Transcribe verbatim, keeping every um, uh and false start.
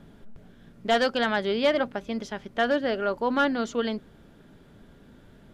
Dado que la mayoría de los pacientes afectados del glaucoma no suelen